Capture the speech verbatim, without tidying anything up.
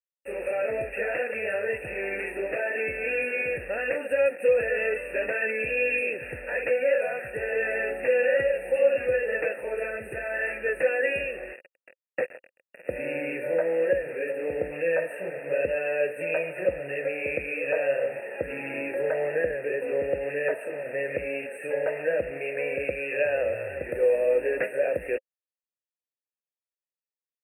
خراب کردی همه چیز و بری هنوزم تو عشق منی اگه یه وقت گرفت خور بده به خودم زنگ بزنی دیوونه بدون تو من از اینجا نمیرم دیوونه بدون تو نمیتونم میمیرم یادت رفت